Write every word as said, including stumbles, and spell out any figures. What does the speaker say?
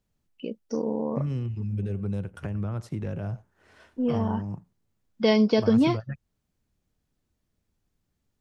gitu. Hmm, bener-bener keren banget sih Dara. Ya, Oh, dan jatuhnya makasih banyak.